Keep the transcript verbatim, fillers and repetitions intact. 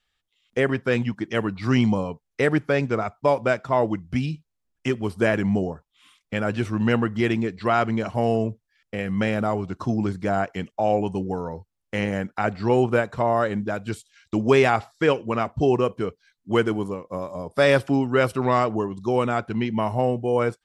everything you could ever dream of. Everything that I thought that car would be, it was that and more. And I just remember getting it, driving it home, and man, I was the coolest guy in all of the world. And I drove that car, and I just, the way I felt when I pulled up to, whether it was a, a, a fast food restaurant, where it was going out to meet my homeboys,